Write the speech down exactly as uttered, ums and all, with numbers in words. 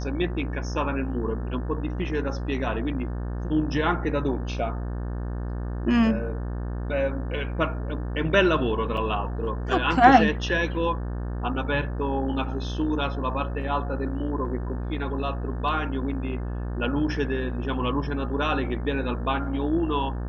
sostanzialmente incassata nel muro, è un po' difficile da spiegare, quindi funge anche da doccia. Mm. Eh, è, è un bel lavoro, tra l'altro. Okay. Eh, anche se è cieco, hanno aperto una fessura sulla parte alta del muro che confina con l'altro bagno, quindi la luce, de, diciamo, la luce naturale che viene dal bagno uno